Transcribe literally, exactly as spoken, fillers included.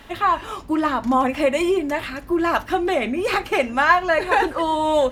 ค่ะกุหลาบมอญเคยได้ยินนะคะกุหลาบเขมรนี่อยากเห็นมากเลยค่ะคุณอู